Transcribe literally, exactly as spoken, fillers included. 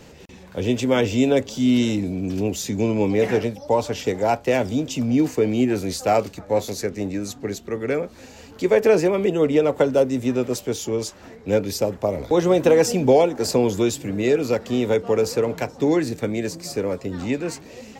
A gente imagina que, num segundo momento, a gente possa chegar até a vinte mil famílias no estado que possam ser atendidas por esse programa, que vai trazer uma melhoria na qualidade de vida das pessoas, né, do estado do Paraná. Hoje uma entrega simbólica, são os dois primeiros, aqui em Ivaiporã serão quatorze famílias que serão atendidas